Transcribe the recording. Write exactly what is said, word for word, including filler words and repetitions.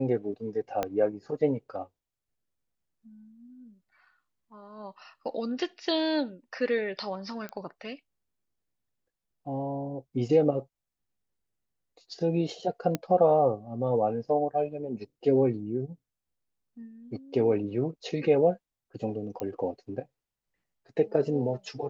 게 모든 게 다 이야기 소재니까. 음, 아, 그 언제쯤 글을 다 완성할 것 같아? 어, 이제 막 쓰기 시작한 터라 아마 완성을 하려면 육 개월 이후, 육 개월 음, 이후, 칠 개월? 그 정도는 걸릴 것 같은데? 그때까지는 뭐 오, 죽어라